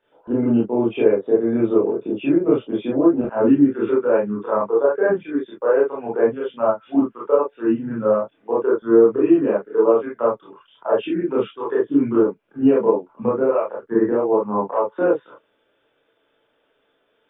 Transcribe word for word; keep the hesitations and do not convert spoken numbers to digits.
ему не получается реализовывать. Очевидно, что сегодня лимит ожиданий у Трампа заканчивается, поэтому, конечно, будет пытаться именно вот это бремя переложить на Турцию. Очевидно, что каким бы ни был модератор переговорного процесса,